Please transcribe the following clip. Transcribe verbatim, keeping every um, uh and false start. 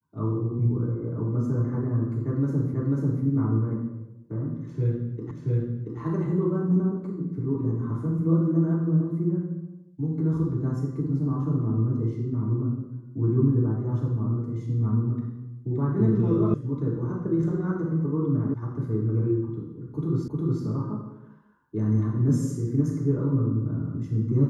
او او مثلا حاجه كتاب مثلا كتاب مثلا فيه معلومات، فاهم. فاهم. فاهم. الحاجه الحلوه بقى ان انا ممكن في الو... يعني حرفيا في الوقت اللي انا قبل ما انام فيه ده ممكن اخد بتاع سكه مثلا عشر معلومات عشرين معلومه، واليوم اللي بعديه عشر معلومات عشرين معلومه، وبعدين انت الموضوع مش متعب، وحتى بيخلي عندك انت برضو معرفة حتى في مجال الكتب الكتب الكتب الصراحه. يعني الناس في ناس كتير قوي ما- ما- مش مديها